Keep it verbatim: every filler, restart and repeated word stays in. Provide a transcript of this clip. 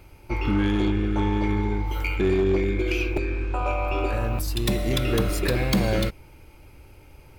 With fish and sea in the sky.